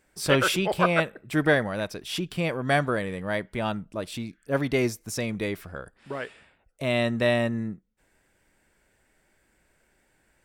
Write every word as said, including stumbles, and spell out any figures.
So Barrymore. She can't, Drew Barrymore, that's it. She can't remember anything, right? Beyond, like, she, every day is the same day for her. Right. And then